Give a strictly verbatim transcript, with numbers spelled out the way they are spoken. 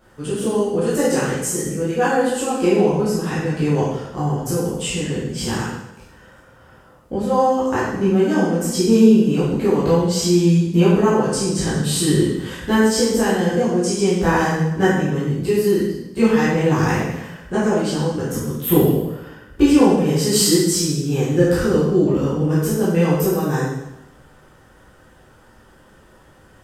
我就说，我就再讲一次，你们礼拜二就说要给我，为什么还没有给我？哦，这我确认一下。我说，啊，你们要我们自己列印，你又不给我东西，你又不让我进城市，那现在呢要我寄件单，那你们就是又还没来，那到底想我们怎么做？毕竟我们也是十几年的客户了，我们真的没有这么难。